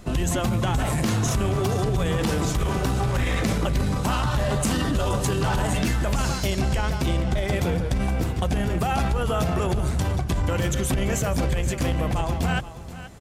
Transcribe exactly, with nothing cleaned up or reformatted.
Listen, die, snow weather, snow weather. High to low to light, der var engang en abe, og den var ved at blå, når den skulle svinge sig fra gren til gren på bagpart.